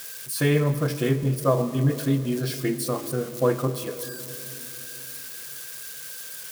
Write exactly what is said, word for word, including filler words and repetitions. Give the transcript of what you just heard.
sehen und versteht nicht, warum Dimitri diese Spielsorte boykottiert.